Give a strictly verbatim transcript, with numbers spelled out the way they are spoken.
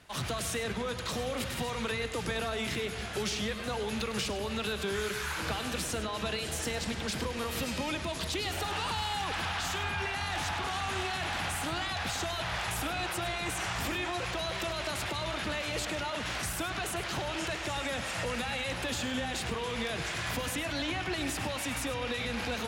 Macht das sehr gut, kurvt vor dem Reto-Bereich und schiebt ihn unter dem Schoner durch. Gundersen aber jetzt zuerst mit dem Sprung auf den Bullibock, schießt und Goal! Julien Spronger, Slapshot, zwei zu eins, Fribourg-Gotteron, das Powerplay ist genau sieben Sekunden gegangen und dann hätte Julien Spronger von seiner Lieblingsposition eigentlich